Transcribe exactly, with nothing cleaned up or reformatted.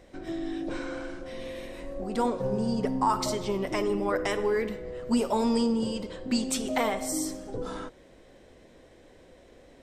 We don't need oxygen anymore, Edward. We only need B T S.